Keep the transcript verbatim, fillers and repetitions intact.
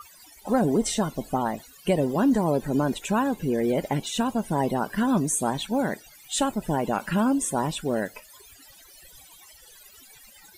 Grow with Shopify. Get a one dollar per month trial period at shopify.com slash work. Shopify.com slash work.